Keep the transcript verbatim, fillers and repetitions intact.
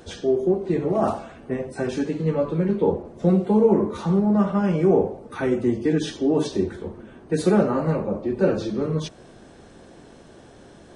思考法っていうのは、ね、最終的にまとめると、コントロール可能な範囲を変えていける思考をしていくと。で、それは何なのかって言ったら、自分の